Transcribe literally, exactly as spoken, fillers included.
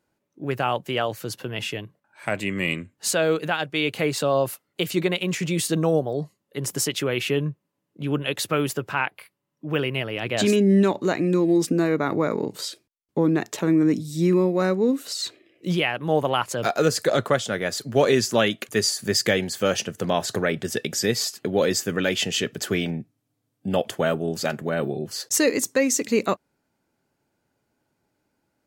without the alpha's permission. How do you mean? So that'd be a case of, if you're going to introduce the normal into the situation, you wouldn't expose the pack willy-nilly, I guess. Do you mean not letting normals know about werewolves? Or not telling them that you are werewolves? Yeah, more the latter. Uh, that's a question, I guess. What is, like, this this game's version of the Masquerade? Does it exist? What is the relationship between not werewolves and werewolves? So it's basically up